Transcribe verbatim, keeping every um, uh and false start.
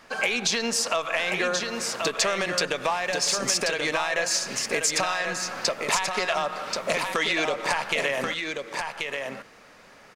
Agents of anger, Agents of determined anger, to divide us instead of unite us. Instead it's time us. to pack it's it up and for you to pack it in. For you to pack it in.